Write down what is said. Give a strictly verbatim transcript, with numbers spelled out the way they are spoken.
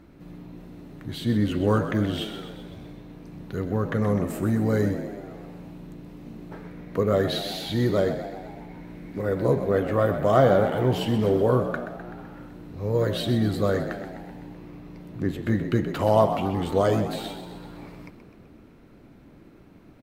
You see these workers, they're working on the freeway, but I see, like, when I look, when I drive by, I, I don't see no work. All I see is like these big, big tops and these lights.